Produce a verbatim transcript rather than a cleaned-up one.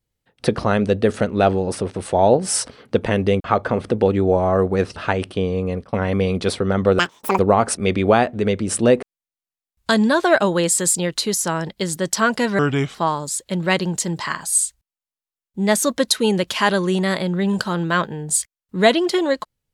to climb the different levels of the falls, depending how comfortable you are with hiking and climbing. Just remember that the rocks may be wet, they may be slick. Another oasis near Tucson is the Tanque Verde Falls in Redington Pass. Nestled between the Catalina and Rincon Mountains, Redington requires